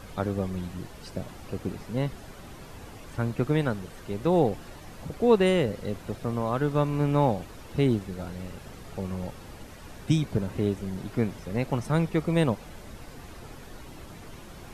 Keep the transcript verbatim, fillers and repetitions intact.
アルバム入りした曲ですね。さんきょくめなんですけど、ここで、えっと、そのアルバムのフェーズがね、このディープなフェーズに行くんですよね。このさんきょくめの